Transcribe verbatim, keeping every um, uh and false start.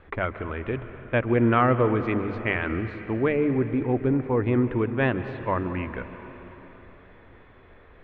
calculated that when Narva was in his hands, the way would be open for him to advance on Riga.